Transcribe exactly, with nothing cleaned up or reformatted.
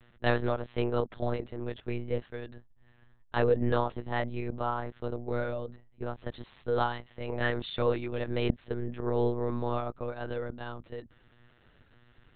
There's not a single point in which we differed. I would not have had you by for the world. You are such a sly thing, I am sure you would have made some droll remark or other about it.